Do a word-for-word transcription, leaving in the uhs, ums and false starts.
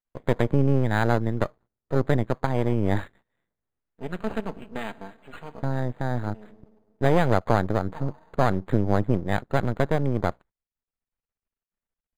แต่ไปที่นี่นะเราเน้นแบบเออไปไหนก็ไปอะไรอย่างเงี้ยมันก็สนุกอีกแบบนะชอบใช่ใช่ครับแล้วอย่างแบบก่อนจะแบบก่อนถึงหัวหินเนี่ยก็มันก็จะมีแบบ